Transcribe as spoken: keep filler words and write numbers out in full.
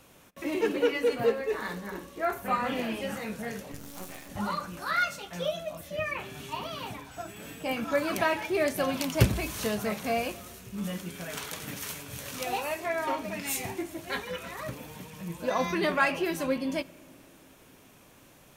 You just eat it over time, huh? You're funny. Just in prison. Okay. Oh gosh, I can't even see your head. Okay, bring it back here so we can take pictures, okay? Yeah, let her open it. You open it right here so we can take